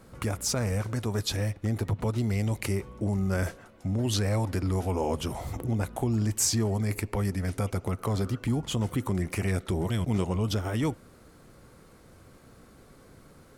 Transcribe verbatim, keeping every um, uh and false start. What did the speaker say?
Piazza Erbe, dove c'è niente po' di meno che un museo dell'orologio, una collezione che poi è diventata qualcosa di più. Sono qui con il creatore, un orologiaio.